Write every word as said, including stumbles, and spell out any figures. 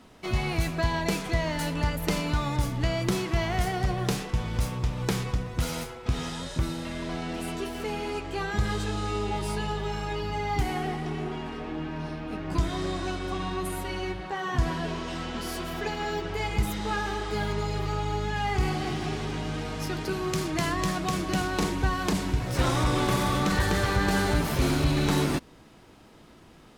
Par l'éclair glacé en plein hiver. Qu'est-ce qui fait qu'un jour on se relève et qu'on reprend ses pas, le souffle d'espoir d'un nouveau rêve. Surtout n'abandonne pas, temps infini.